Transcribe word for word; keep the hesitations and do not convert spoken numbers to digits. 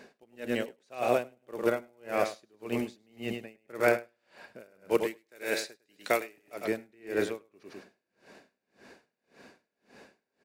poměrně obsáhlém programu. Já si dovolím zmínit nejprve body, které se týkaly agendy rezortu